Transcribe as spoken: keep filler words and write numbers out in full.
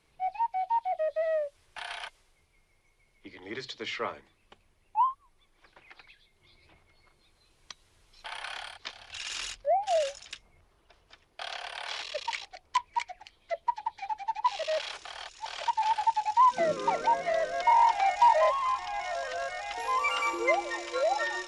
He can lead us to the shrine.